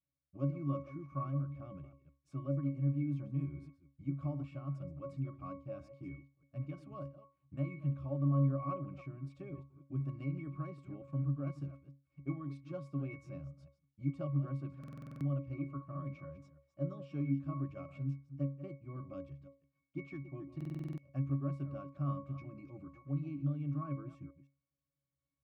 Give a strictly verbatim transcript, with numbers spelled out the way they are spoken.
Whether you love true crime or comedy, celebrity interviews or news, you call the shots on what's in your podcast queue. And guess what? Now you can call them on your auto insurance too, with the Name Your Price tool from Progressive. It works just the way it sounds. You tell Progressive you want to pay for car insurance, and they'll show you coverage options that fit your budget. Get your quote today at progressive dot com to join the over twenty-eight million drivers who